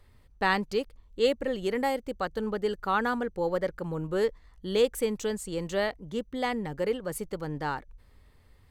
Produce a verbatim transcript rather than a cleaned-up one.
பான்டிக் April இரண்டாயிரத்து பத்தொன்பதில் காணாமல் போவதற்கு முன்பு லேக்ஸ் என்ட்ரன்ஸ் என்ற கிப்லிந்து நகரில் வசித்து வந்தார்.